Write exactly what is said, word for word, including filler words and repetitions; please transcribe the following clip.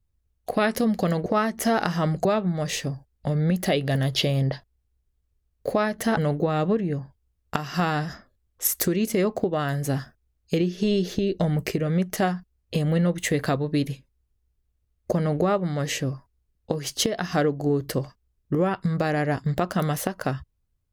Kwata omukono kwata aha gwa bumosho omu mita igana kyenda. Kwata no gwa buryo aha siturite y'okubanza eri hihi omu kilomita emwe n'obucweka bubiri. Mukono gwa bumosho ohikye aha ruguuto rwa Mbarara mpaka Masaka